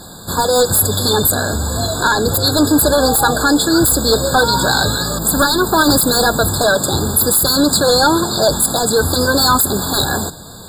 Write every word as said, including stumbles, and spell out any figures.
headaches to cancer. Um, it's even considered in some countries to be a party drug. So rhinophorm is made up of keratin. It's the same material it's, as your fingernails and hair.